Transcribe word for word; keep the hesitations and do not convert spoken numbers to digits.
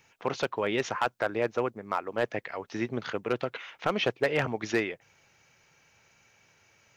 فرصه كويسه حتى اللي هي تزود من معلوماتك او تزيد من خبرتك، فمش هتلاقيها مجزيه.